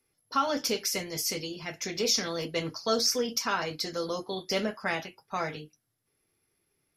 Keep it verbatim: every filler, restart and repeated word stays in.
Politics in the city have traditionally been closely tied to the local Democratic Party.